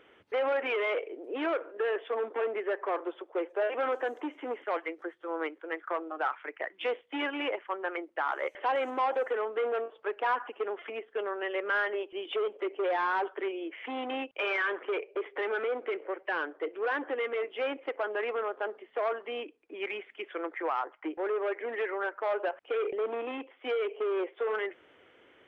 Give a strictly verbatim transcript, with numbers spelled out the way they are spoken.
Devo dire, io sono un po' in disaccordo su questo. Arrivano tantissimi soldi in questo momento nel Corno d'Africa. Gestirli è fondamentale. Fare in modo che non vengano sprecati, che non finiscono nelle mani di gente che ha altri fini è anche estremamente importante. Durante le emergenze, quando arrivano tanti soldi, i rischi sono più alti. Volevo aggiungere una cosa, che le milizie che sono nel